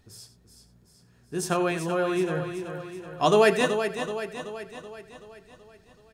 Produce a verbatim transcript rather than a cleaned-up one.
This hoe ain't loyal either. Although I did. Although I did. Although I did. Although I did. Although I did.